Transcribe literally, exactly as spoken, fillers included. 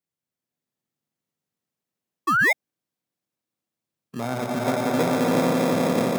ما